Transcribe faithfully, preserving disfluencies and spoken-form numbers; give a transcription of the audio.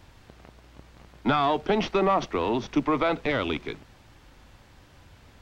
Now pinch the nostrils to prevent air leakage.